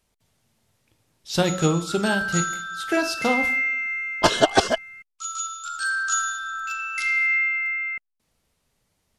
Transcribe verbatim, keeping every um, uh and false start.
Psychosomatic stress cough.